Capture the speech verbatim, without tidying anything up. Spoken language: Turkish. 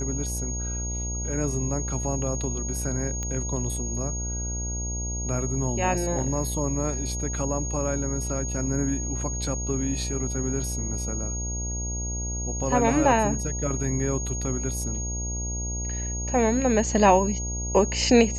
bilirsin. En azından kafan rahat olur. Bir sene ev konusunda derdin olmaz. Yani Ondan sonra işte kalan parayla mesela kendine bir ufak çaplı bir iş yürütebilirsin mesela. O parayla tamam hayatını da tekrar dengeye oturtabilirsin. tamam da mesela o o kişinin